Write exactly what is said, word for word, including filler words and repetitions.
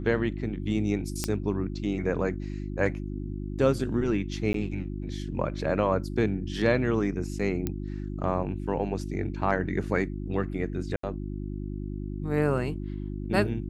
very convenient, simple routine that like that doesn't really change much at all. It's been generally the same um, for almost the entirety of like working at this job. Really? That mm-hmm.